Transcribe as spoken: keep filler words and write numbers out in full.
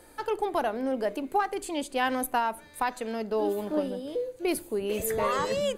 Dacă îl cumpărăm, nu-l gătim, poate cine știe, anul ăsta facem noi două un biscuiți. Biscuiți.